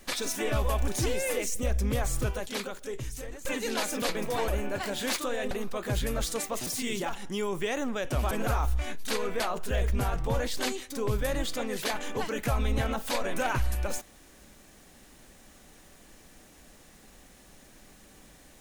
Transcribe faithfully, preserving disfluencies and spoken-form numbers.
счастливого пути. Здесь нет места таким, как ты. Среди нас удобен корень. Докажи, что я не покажи, на что способен. Я не уверен в этом. Файнраф, ты увял трек на отборочный. Ты уверен, что не зря упрекал меня на форуме? Да, да.